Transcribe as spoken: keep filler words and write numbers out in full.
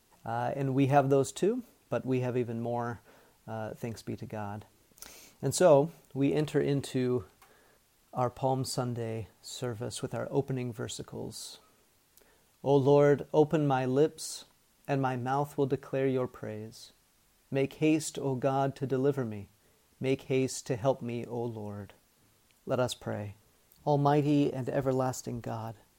Uh, and we have those too, but we have even more, uh, thanks be to God. And so we enter into our Palm Sunday service with our opening versicles. O Lord, open my lips, and my mouth will declare your praise. Make haste, O God, to deliver me. Make haste to help me, O Lord. Let us pray. Almighty and everlasting God,